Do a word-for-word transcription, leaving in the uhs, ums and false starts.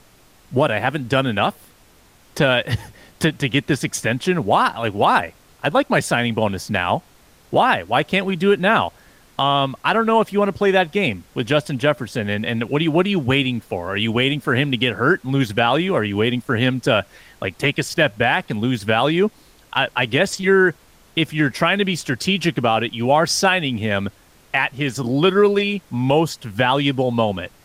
What, I haven't done enough to to to get this extension? Why? Like, why? I'd like my signing bonus now. Why? Why can't we do it now? Um, I don't know if you want to play that game with Justin Jefferson. And, and what are you what are you waiting for? Are you waiting for him to get hurt and lose value? Are you waiting for him to like take a step back and lose value? I, I guess you're if you're trying to be strategic about it, you are signing him at his literally most valuable moment.